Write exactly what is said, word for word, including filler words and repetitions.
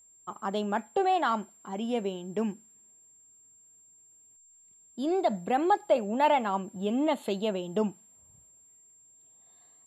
அதை மட்டுமே நாம் அறிய வேண்டும். இந்த பிரம்மத்தை உணர நாம் என்ன செய்ய வேண்டும்?